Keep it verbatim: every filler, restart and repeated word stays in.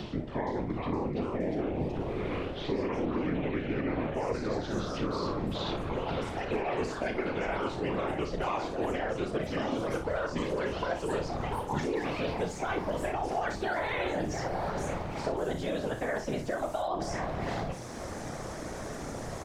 the problem that you're undergoing. So I don't really want to get anybody else's terms. Well, I respect it as we learn this gospel and as the Jews and the Pharisees were incredulous. Jesus' disciples, they don't wash their hands. So were the Jews and the Pharisees germaphobes?